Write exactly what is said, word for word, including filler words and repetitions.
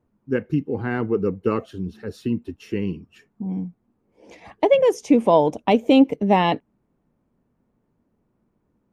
that people have with abductions has seemed to change? Mm. I think that's twofold. I think that